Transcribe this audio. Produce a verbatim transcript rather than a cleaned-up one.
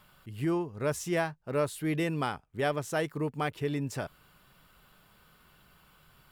यो रसिया र स्विडेनमा व्यावसायिक रूपमा खेलिन्छ।